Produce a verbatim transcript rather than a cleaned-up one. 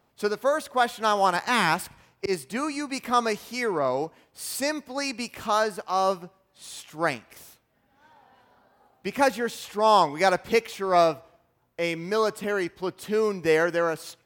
So the first question I want to ask is, do you become a hero simply because of strength? Because you're strong. We got a picture of a military platoon there. They're a